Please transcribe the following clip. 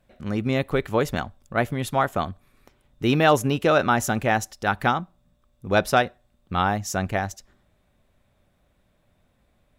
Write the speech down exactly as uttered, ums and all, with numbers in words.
and leave me a quick voicemail right from your smartphone. The email is nico at my suncast dot com. The website, my suncast